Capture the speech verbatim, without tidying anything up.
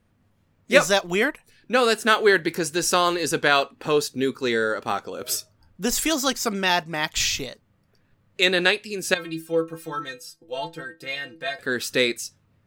Yep. Is that weird? No, that's not weird, because this song is about post-nuclear apocalypse. This feels like some Mad Max shit. In a nineteen seventy-four performance, Walter Dan Becker states,